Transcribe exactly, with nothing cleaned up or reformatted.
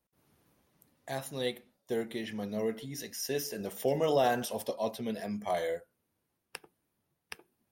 Ethnic Turkish minorities exist in the former lands of the Ottoman Empire.